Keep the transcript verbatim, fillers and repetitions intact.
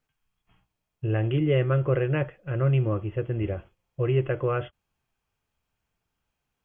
Langile emankorrenak anonimoak izaten dira, horietako asko.